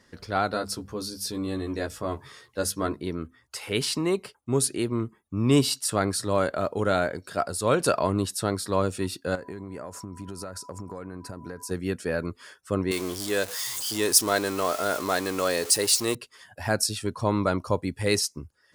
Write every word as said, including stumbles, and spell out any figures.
klar dazu positionieren in der Form, dass man eben Technik muss eben nicht zwangsläufig äh, oder gra- sollte auch nicht zwangsläufig äh, irgendwie auf dem, wie du sagst, auf dem goldenen Tablett serviert werden. Von wegen hier, hier ist meine, neu, äh, meine neue Technik. Herzlich willkommen beim Copy-Pasten.